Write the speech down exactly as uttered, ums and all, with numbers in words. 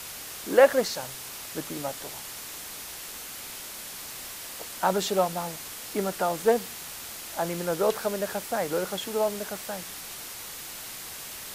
לך לשם ותלמד תורה. אבא שלו אמר לו, אם אתה עוזב, אני מנבא אותך מנכסיי, לא יהיה לך שום דבר מנכסיי.